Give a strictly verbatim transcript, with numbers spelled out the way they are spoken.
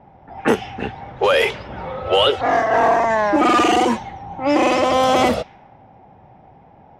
Wait, what?